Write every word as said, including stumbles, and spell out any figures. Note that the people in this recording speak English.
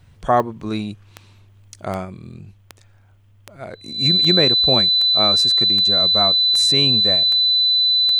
probably um, uh, you you made a point, uh, Sis Khadija, about seeing that